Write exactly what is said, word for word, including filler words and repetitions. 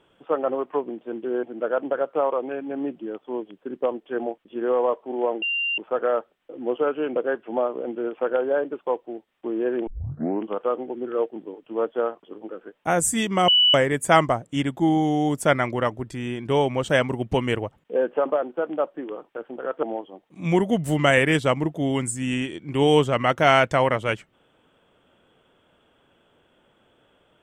kusangana kweprovince ndakati ndakataura nemedia so zvisiri pamutemo zvireva vakuru vangu. Saka mhosva yacho ndakaibvuma ende saka yaendeswa kuhearing zvatangomirira kunzwa kuti vachazvirunga sei. Asi here tsamba iri kutsanangura kuti ndo mhosva yamuri kupomerwa? E, tsamba handisati ndapiwa asi ndakata mhosva. Muri kubvuma here zvamuri kuunzi ndo zvamakataura zvacho?